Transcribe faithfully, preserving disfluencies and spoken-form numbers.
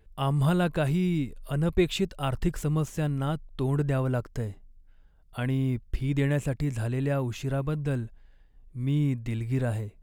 आम्हाला काही अनपेक्षित आर्थिक समस्यांना तोंड द्यावं लागतंय आणि फी देण्यासाठी झालेल्या उशिराबद्दल मी दिलगीर आहे.